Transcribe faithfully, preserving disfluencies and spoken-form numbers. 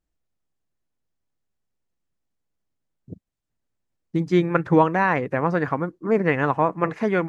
จริงๆมันทวงได้แต่ว่าส่วนใหญ่เขาไม่ไม่เป็นอย่างนั้นหรอกเพราะมันแค่โยน